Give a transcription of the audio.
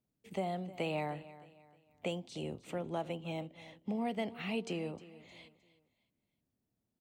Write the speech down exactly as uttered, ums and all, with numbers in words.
them there. Thank you for loving him more than I do.